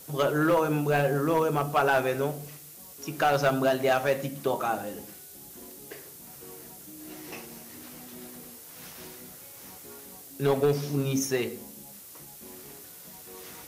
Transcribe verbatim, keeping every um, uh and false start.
l'autre m'a parlé avec nous, si ça m'a dit à faire TikTok avec. Nous avons fournissé